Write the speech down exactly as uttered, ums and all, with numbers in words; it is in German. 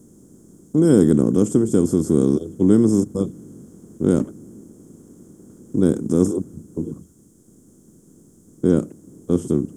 Nee, genau, da stimme ich dir absolut zu. Also, das Problem ist es halt, ja, nee, das ist, ja, das stimmt.